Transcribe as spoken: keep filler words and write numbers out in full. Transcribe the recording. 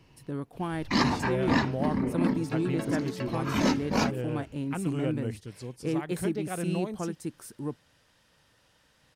the required criteria. Some of these newly established parties led by former A N C members. In S A B C Politics